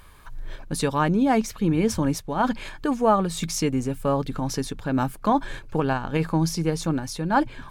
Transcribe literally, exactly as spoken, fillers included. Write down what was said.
M. Rouhani a exprimé son espoir de voir le succès des efforts du Conseil suprême afghan pour la réconciliation nationale